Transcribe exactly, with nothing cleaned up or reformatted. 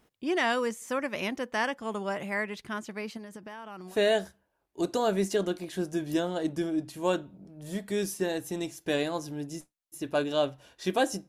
you know, is sort of antithetical to what heritage conservation is about on one. Faire, autant investir dans quelque chose de bien et de, tu vois, vu que c'est c'est une expérience, je me dis c'est pas grave. Je sais pas si